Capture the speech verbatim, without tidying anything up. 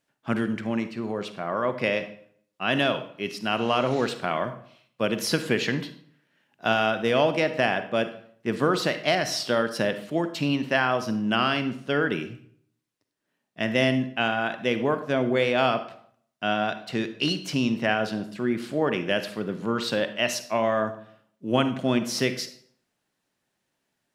hundred twenty-two horsepower. Okay, I know it's not a lot of horsepower, but it's sufficient. Uh, they all get that, but the Versa S starts at fourteen thousand nine hundred thirty, and then uh, they work their way up uh, to eighteen thousand three hundred forty. That's for the Versa S R one point six